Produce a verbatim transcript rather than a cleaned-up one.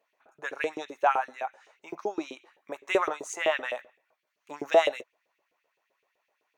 del Regno d'Italia, in cui mettevano insieme in Veneto